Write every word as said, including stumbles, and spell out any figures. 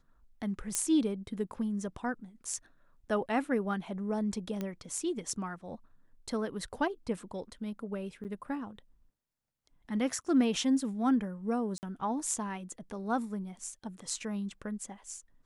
and proceeded to the queen's apartments, though everyone had run together to see this marvel, till it was quite difficult to make a way through the crowd. And exclamations of wonder rose on all sides at the loveliness of the strange princess.